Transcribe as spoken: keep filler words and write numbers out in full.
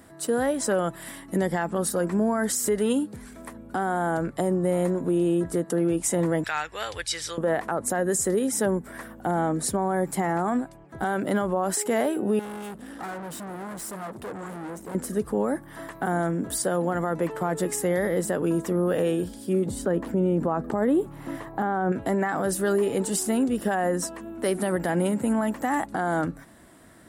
Chile, so in their capital, so like more city. Um, and then we did three weeks in Rancagua, which is a little bit outside the city, so um, smaller town. Um, in El Bosque, we our mission there is to help get more youth into the Corps. Um, so one of our big projects there is that we threw a huge like community block party, um, and that was really interesting because they've never done anything like that. Um,